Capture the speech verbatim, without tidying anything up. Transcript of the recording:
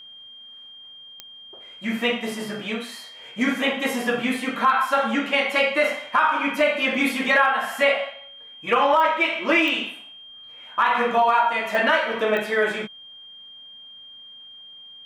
You think this is abuse? You think this is abuse, you cocksucker? You can't take this? How can you take the abuse you get on a sit? You don't like it? Leave! I could go out there tonight with the materials you